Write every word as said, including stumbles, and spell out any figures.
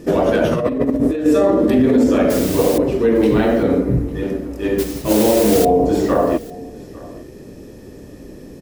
There's some bigger mistakes as well, which when we make them, it, it's a lot more destructive.